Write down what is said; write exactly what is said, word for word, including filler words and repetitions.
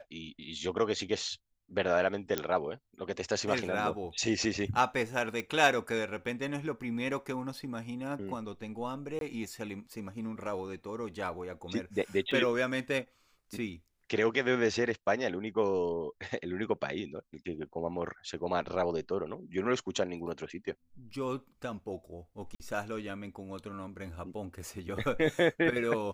y, y yo creo que sí que es verdaderamente el rabo, ¿eh? Lo que te estás imaginando. El rabo. Sí, sí, sí. A pesar de, claro, que de repente no es lo primero que uno se imagina mm. cuando tengo hambre y se, se imagina un rabo de toro, ya voy a comer. Sí, de, de hecho, pero obviamente, sí. Creo que debe ser España el único, el único país, ¿no? El que comamos, se coma rabo de toro, ¿no? Yo no lo he escuchado en ningún otro sitio. Yo tampoco, o quizás lo llamen con otro nombre en Japón, qué sé yo. Pero,